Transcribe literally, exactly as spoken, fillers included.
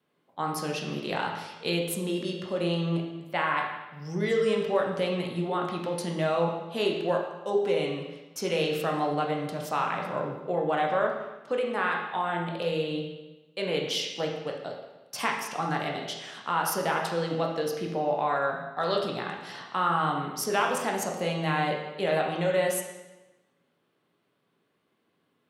on social media. It's maybe putting that really important thing that you want people to know, hey, we're open today from eleven to five or, or whatever, putting that on a image, like with a text on that image. Uh, so that's really what those people are, are looking at. Um, so that was kind of something that, you know, that we noticed.